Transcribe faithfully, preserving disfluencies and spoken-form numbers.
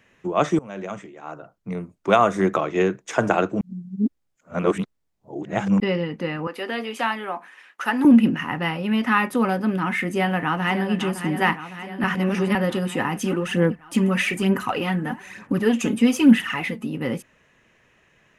主要是用来量血压的，你不要是搞一些掺杂的功能，都是五年还能。对对对，我觉得就像这种传统品牌呗，因为它做了这么长时间了，然后它还能一直存在，那海豚叔家的这个血压记录是经过时间考验的，我觉得准确性是还是第一位的。